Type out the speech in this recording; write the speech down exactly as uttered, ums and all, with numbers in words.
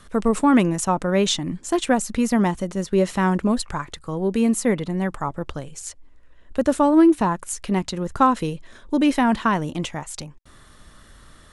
For performing this operation, such recipes or methods as we have found most practical will be inserted in their proper place. But the following facts connected with coffee will be found highly interesting.